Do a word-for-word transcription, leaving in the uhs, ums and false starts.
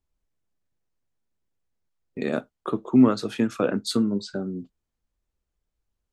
Ja, Kurkuma ist auf jeden Fall entzündungshemmend.